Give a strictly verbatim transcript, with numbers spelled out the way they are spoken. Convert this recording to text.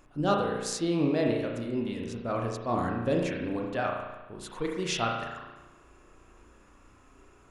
Another, seeing many of the Indians about his barn, ventured and went out, but was quickly shot down.